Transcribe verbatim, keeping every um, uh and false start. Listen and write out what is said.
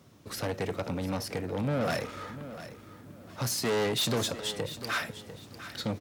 されている方もいますけれども、はい、発声指導者として、はい、その